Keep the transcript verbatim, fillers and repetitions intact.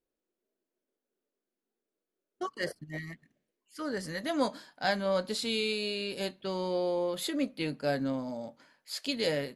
そうですね。そうですね。でも、あの、私、えっと、趣味っていうか、あの、好きで